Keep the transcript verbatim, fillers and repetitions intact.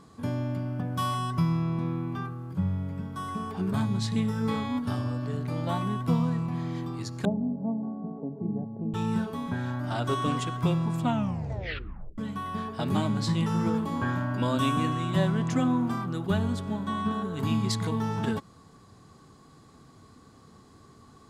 Our mama's hero, our little army boy, is coming home from B F P O. Have a bunch of purple flowers. Our mama's hero, morning in the aerodrome. The weather's warmer, he is colder.